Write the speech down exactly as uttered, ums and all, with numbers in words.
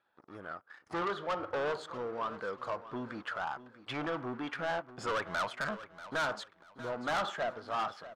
You know, there was one old school one though called Booby Trap. Do you know Booby Trap? Is it like Mousetrap? No, it's well, Mousetrap is awesome.